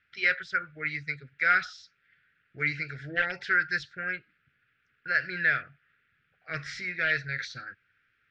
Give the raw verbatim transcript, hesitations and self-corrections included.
the episode? What do you think of Gus? What do you think of Walter at this point? Let me know. I'll see you guys next time.